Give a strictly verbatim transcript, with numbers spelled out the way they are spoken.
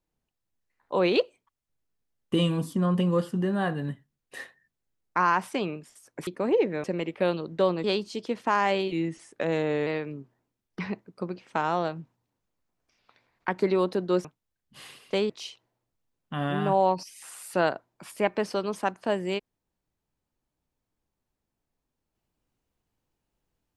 Oi? Tem uns que não tem gosto de nada, né? Ah, sim. Fica horrível. Esse americano, dono. Gente que faz. é, Como que fala? Aquele outro doce. Tate. Ah, Nossa. Se a pessoa não sabe fazer.